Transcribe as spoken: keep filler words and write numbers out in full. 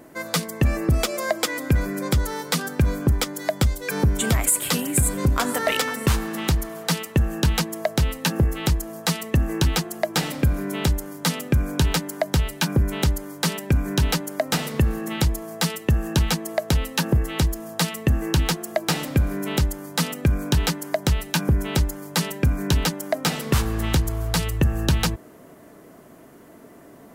Nice keys on the beat.